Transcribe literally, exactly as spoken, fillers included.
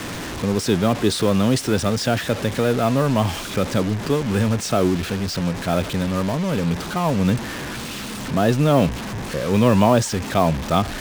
Quando você vê uma pessoa não estressada, você acha que até que ela é anormal, que ela tem algum problema de saúde. Fala que esse cara aqui não é normal, não, ele é muito calmo, né? Mas não, é, o normal é ser calmo, tá?